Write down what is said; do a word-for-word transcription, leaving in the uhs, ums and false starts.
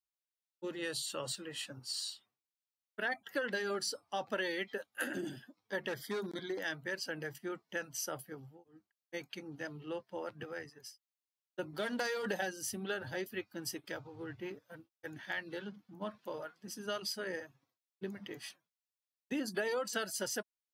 spurious oscillations. Practical diodes operate at a few milliamperes and a few tenths of a volt, making them low-power devices. The gun diode has a similar high-frequency capability and can handle more power. This is also a limitation. These diodes are susceptible